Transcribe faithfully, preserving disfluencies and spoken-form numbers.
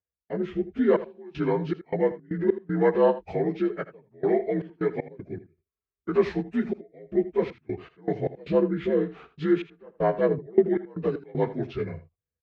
আমি সত্যি আশা করেছিলাম যে আমার ভিডিও বিমাটা খরচের একটা বড় অংশকে কভার করবে। এটা সত্যি খুব অপ্রত্যাশিত এবং হতাশার বিষয় যে সেটা টাকার বড় পরিমাণটাকে কভার করছে না।